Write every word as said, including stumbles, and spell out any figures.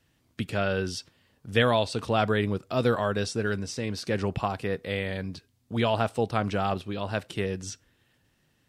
because they're also collaborating with other artists that are in the same schedule pocket, and we all have full-time jobs, we all have kids.